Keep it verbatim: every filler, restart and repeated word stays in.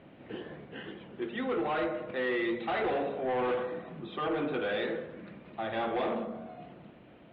If you would like a title for the sermon today, I have one.